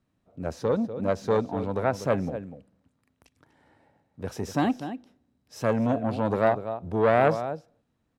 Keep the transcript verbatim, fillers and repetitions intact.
Naasson, Naasson engendra Salmon. Verset cinq, Salmon engendra Boaz,